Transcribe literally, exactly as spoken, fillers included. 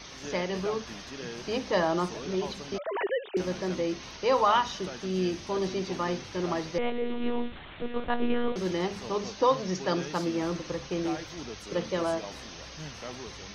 cérebro fica, a nossa mente fica ativa também. Eu acho que quando a gente vai ficando mais velho, né? Todos, todos estamos caminhando para aquele, para aquela